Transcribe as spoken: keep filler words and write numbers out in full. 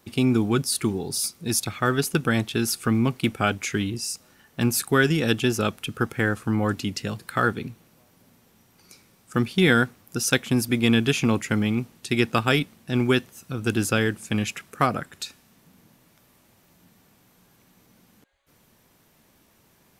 Making the wood stools is to harvest the branches from monkey pod trees and square the edges up to prepare for more detailed carving. From here, the sections begin additional trimming to get the height and width of the desired finished product.